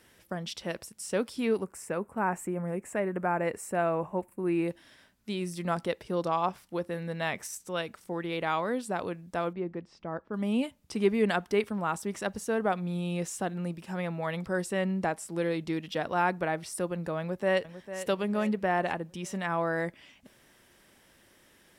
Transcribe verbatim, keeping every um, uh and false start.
French tips. It's so cute, looks so classy. I'm really excited about it. So hopefully these do not get peeled off within the next like forty-eight hours. That would that would be a good start for me. To give you an update from last week's episode about me suddenly becoming a morning person, that's literally due to jet lag, but I've still been going with it. With it. Still been going to bed at a decent hour.